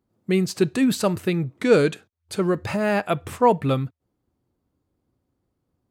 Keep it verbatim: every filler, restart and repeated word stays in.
means to do something good to repair a problem.